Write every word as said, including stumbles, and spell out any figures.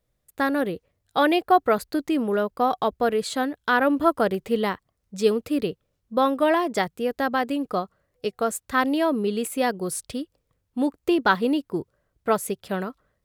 ସ୍ଥାନରେ ଅନେକ ପ୍ରସ୍ତୁତିମୂଳକ ଅପରେସନ୍ ଆରମ୍ଭ କରିଥିଲା, ଯେଉଁଥିରେ ବଙ୍ଗଳା ଜାତୀୟତାବାଦୀଙ୍କ ଏକ ସ୍ଥାନୀୟ ମିଲିସିଆ ଗୋଷ୍ଠୀ, ମୁକ୍ତି ବାହିନୀକୁ ପ୍ରଶିକ୍ଷଣ